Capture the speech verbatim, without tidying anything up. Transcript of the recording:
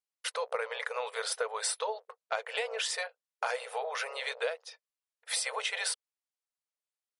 что промелькнул верстовой столб, оглянешься, а его уже не видать. Всего через